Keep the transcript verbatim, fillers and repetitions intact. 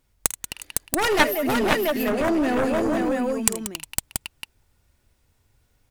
Wole fli le wo nɔewo yome.